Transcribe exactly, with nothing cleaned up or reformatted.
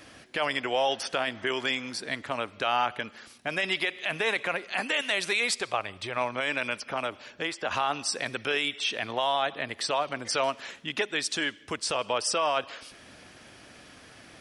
going into old stained buildings and kind of dark, and, and then you get, and then it kind of, and then there's the Easter Bunny, do you know what I mean? And it's kind of Easter hunts and the beach and light and excitement and so on. You get these two put side by side.